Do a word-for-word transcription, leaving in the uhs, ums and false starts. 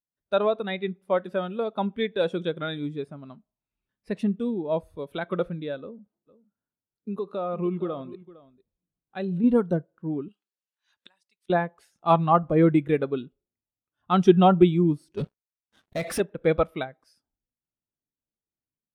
తర్వాత nineteen forty సెవెన్లో complete Ashok చక్రాన్ని యూజ్ చేసాం మనం. Section two of flag code of ఇండియాలో ఇంకొక రూల్ కూడా ఉంది. I read out that rule. Plastic flags are not biodegradable and should not be used except paper flags.